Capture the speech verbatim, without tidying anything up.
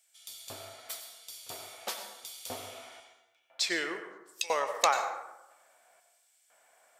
Two, four, five.